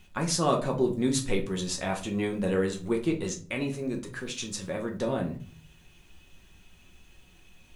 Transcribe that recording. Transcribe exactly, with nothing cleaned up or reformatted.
I saw a couple of newspapers this afternoon that are as wicked as anything that the Christians have ever done.